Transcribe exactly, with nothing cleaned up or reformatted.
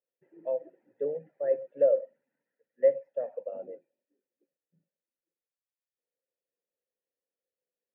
of Don't Fight Club. Let's talk about it.